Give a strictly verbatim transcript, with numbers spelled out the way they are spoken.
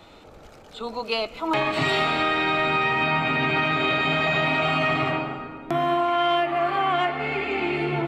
조국의 평화.